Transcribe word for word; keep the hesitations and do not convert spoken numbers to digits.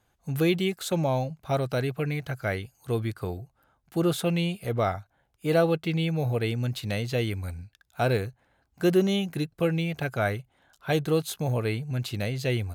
वैदिक समाव भारतारिफोरनि थाखाय रविखौ पुरुषनी एबा इरावतीनि महरै मोनथिनाय जायोमोन आरो गोदोनि ग्रीकफोरनि थाखाय हाइड्रोट्स महरै मोनथिनाय जायोमोन।